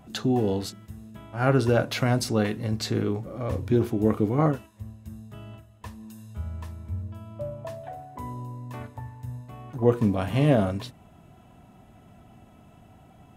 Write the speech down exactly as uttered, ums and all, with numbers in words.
tools. How does that translate into a beautiful work of art? Working by hand,